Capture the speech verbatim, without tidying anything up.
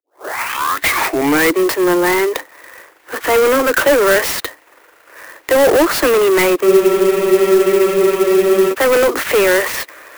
Beautiful maidens in the land, but they were not the cleverest. There were also many maidens. They were not the fairest,